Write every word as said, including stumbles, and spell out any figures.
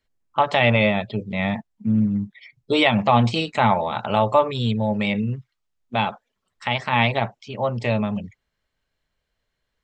เข้าใจเลยอ่ะจุดเนี้ยอืมคืออย่างตอนที่เก่าอ่ะเราก็มีโมเมนต์แบบคล้ายๆกับที่อ้นเจอมาเหมือน